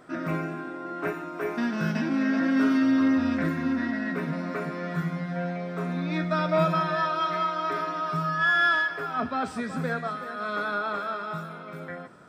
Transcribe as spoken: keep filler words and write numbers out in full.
Izmena